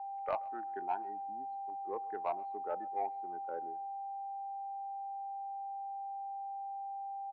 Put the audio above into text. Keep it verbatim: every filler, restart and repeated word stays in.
Staffel gelang ihm dies und dort gewann er sogar die Bronzemedaille.